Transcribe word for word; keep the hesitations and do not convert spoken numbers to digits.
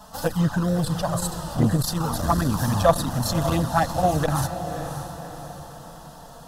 that you can always adjust. You can see what's coming, you can adjust, you can see the impact, oh, we're going to